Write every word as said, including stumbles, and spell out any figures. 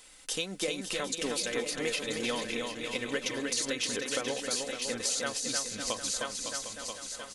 King gave Count D'Orsay a commission in the army in a regiment stationed at Felon in the southeastern part.